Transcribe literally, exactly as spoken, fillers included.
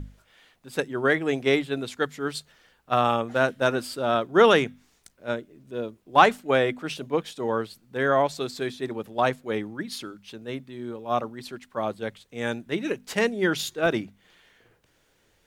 just that you're regularly engaged in the Scriptures. Um, that that is uh, really uh, the Lifeway Christian bookstores. They're also associated with Lifeway Research, and they do a lot of research projects. And they did a ten-year study